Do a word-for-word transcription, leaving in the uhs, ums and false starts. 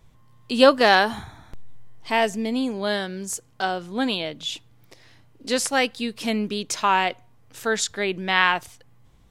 Yoga has many limbs of lineage. Just like you can be taught first grade math